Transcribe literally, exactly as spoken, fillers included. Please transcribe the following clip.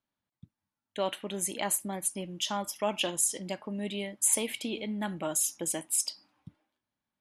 Dort wurde sie erstmals neben Charles Rogers in der Komödie "Safety in Numbers" besetzt.